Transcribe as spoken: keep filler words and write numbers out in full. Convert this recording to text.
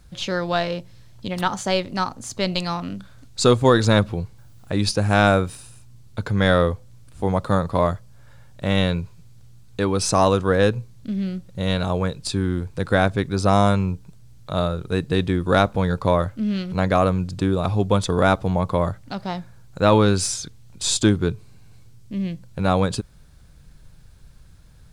mature way, you know, not save, not spending on. So, for example, I used to have a Camaro for my current car, and it was solid red. Mm-hmm. And I went to the graphic design. Uh, they they do wrap on your car, mm-hmm. and I got them to do like a whole bunch of wrap on my car. Okay. That was stupid. Mm-hmm. And I went to